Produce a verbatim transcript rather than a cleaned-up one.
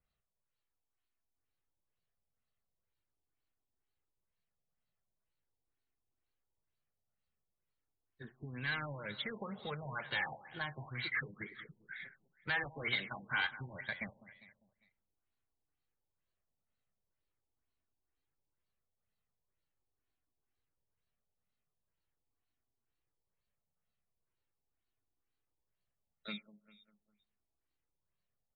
ทูน่าเวอร์ชื่อคุ้นๆนะแต่น่าจะไม่เคยน่าจะเคยเห็นผ่านๆที่ไหนสักแห่งอืม